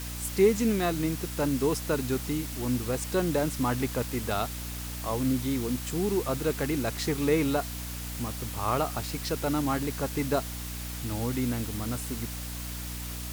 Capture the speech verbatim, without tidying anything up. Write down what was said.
ಸ್ಟೇಜಿನ್ ಮ್ಯಾಲ್ ನಿಂತ್ ತನ್ ದೋಸ್ತರ್ ಜೊತಿ ಒಂದ್ ವೆಸ್ಟರ್ನ್ ಡ್ಯಾನ್ಸ್ ಮಾಡ್ಲಿಕತ್ತಿದ್ದ. ಅವ್ನಿಗಿ ಒಂಚೂರು ಅದ್ರ ಕಡಿ ಲಕ್ಷಿರ್ಲೇ ಇಲ್ಲ ಮತ್ ಭಾಳ ಅಶಿಕ್ಷತನ ಮಾಡ್ಲಿಕತ್ತಿದ್ದ. ನೋಡಿ ನಂಗ್ ಮನಸ್ಸಿಗಿ